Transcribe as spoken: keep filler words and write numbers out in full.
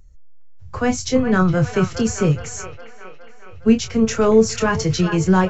Question number fifty-six. Which control strategy is like